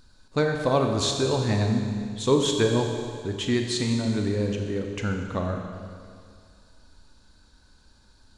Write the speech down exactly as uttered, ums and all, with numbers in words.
Claire thought of the still hand, so still that she had seen under the edge of the upturned car.